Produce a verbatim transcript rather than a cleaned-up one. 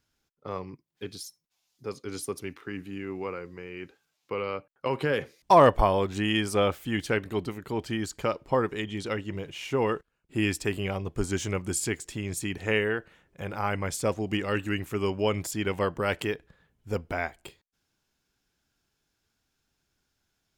Um, it just does. It just lets me preview what I made. But, uh, okay. Our apologies. A few technical difficulties cut part of A J's argument short. He is taking on the position of the sixteen seed Hair, and I myself will be arguing for the one seed of our bracket, the Back.